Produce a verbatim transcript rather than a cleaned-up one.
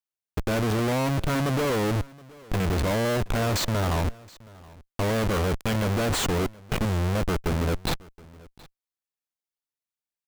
That is a long time ago, and it is all past now. However, a thing of that sort can never forget.